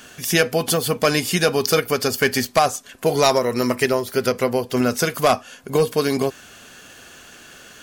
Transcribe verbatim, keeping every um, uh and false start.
Sia počasno panichida bo crkvaca Sveti Spas, poglavarod na makedonskата православна црква, господин Го...